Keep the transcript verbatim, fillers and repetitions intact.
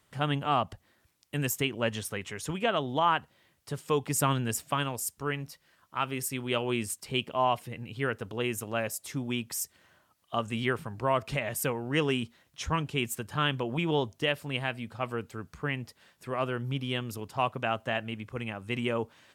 coming up in the state legislature. So we got a lot to focus on in this final sprint. Obviously, we always take off and here at the Blaze the last two weeks of the year from broadcast, so it really truncates the time, but we will definitely have you covered through print, through other mediums. We'll talk about that, maybe putting out video.